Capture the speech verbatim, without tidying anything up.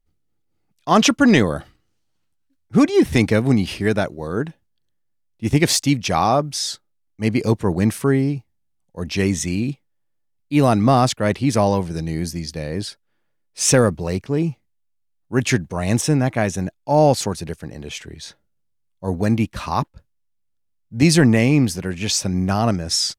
Entrepreneur. Who do you think of when you hear that word? Do you think of Steve Jobs, maybe Oprah Winfrey, or Jay-Z? Elon Musk, right? He's all over the news these days. Sarah Blakely, Richard Branson, that guy's in all sorts of different industries. Or Wendy Kopp. These are names that are just synonymous